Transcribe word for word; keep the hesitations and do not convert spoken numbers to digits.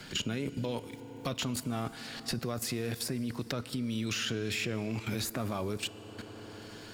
bo patrząc na sytuację w sejmiku, takimi już się stawały.